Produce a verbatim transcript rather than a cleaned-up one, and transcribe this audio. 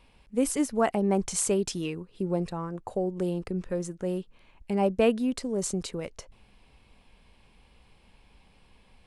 "This is what I meant to say to you," he went on, coldly and composedly, "and I beg you to listen to it.